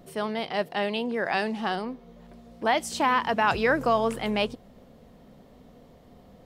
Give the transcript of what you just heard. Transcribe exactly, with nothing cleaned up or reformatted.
fulfillment of owning your own home. Let's chat about your goals and making